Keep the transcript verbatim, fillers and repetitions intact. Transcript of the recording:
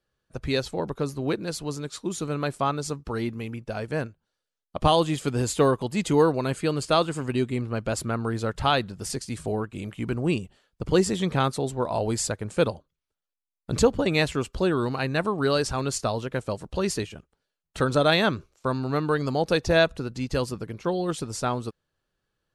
the P S four because The Witness was an exclusive and my fondness of Braid made me dive in. Apologies for the historical detour. When I feel nostalgia for video games, my best memories are tied to the sixty-four, GameCube, and Wii. The PlayStation consoles were always second fiddle. Until playing Astro's Playroom, I never realized how nostalgic I felt for PlayStation. Turns out I am. From remembering the multi-tap, to the details of the controllers, to the sounds of